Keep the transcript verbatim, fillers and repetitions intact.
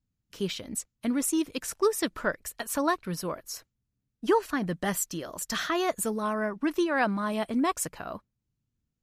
and receive exclusive perks at select resorts. You'll find the best deals to Hyatt, Zilara, Riviera Maya in Mexico.